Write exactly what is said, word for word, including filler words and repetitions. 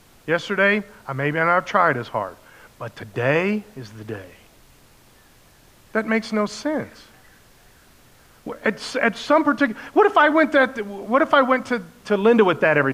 Yesterday, I maybe not tried as hard, but today is the day. That makes no sense. At, at some particular, what if I went that? What if I went to, to Linda with that every